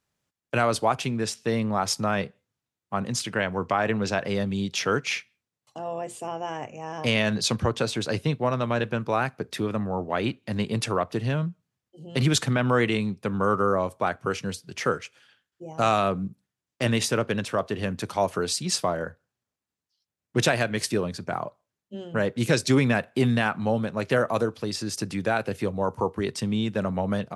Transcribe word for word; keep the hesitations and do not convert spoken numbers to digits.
And I was watching this thing last night on Instagram where Biden was at A M E Church. Oh, I saw that. Yeah. And some protesters, I think one of them might've been black, but two of them were white, and they interrupted him. Mm-hmm. And he was commemorating the murder of black parishioners at the church. Yeah. Um, and they stood up and interrupted him to call for a ceasefire, which I have mixed feelings about. Mm. Right. Because doing that in that moment, like there are other places to do that that feel more appropriate to me than a moment